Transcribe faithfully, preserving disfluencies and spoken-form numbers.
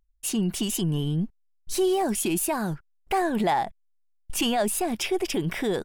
请提醒您，医药学校到了，请要下车的乘客